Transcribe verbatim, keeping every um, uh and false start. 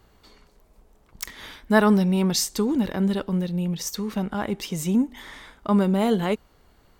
naar ondernemers toe, naar andere ondernemers toe, van, ah, heb je gezien, om bij mij like